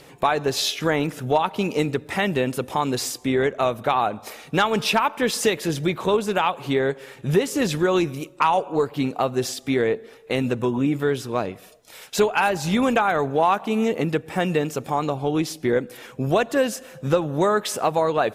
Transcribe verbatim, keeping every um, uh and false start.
by the strength, walking in dependence upon the Spirit of God. Now in chapter six, as we close it out here, this is really the outworking of the Spirit in the believer's life. So as you and I are walking in dependence upon the Holy Spirit, what does the works of our life,